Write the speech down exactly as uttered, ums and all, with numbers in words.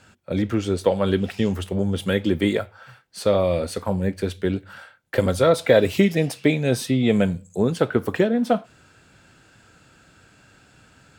og lige pludselig står man lidt med kniven for struben, hvis man ikke leverer, så, så kommer man ikke til at spille. Kan man så skære det helt ind til benet og sige, jamen Odense har købt forkert ind så?